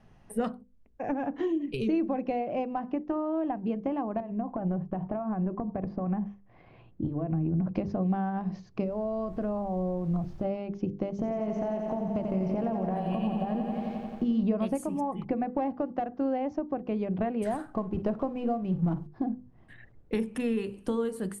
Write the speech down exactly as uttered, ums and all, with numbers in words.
Eso. Sí, Y porque eh, más que todo el ambiente laboral, ¿no? Cuando estás trabajando con personas y bueno, hay unos que son más que otros, o no sé, existe ese- esa competencia laboral como sí, tal. Y yo no sé cómo, existe. ¿qué me puedes contar tú de eso? Porque yo en realidad compito es conmigo misma. Es que todo eso